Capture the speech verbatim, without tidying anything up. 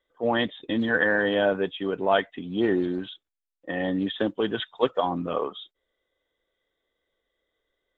points in your area that you would like to use, and you simply just click on those.